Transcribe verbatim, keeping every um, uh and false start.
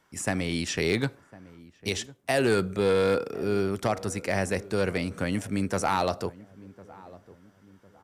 személyiség, személyiség. És előbb ö, ö, tartozik ehhez egy törvénykönyv, mint az állatok.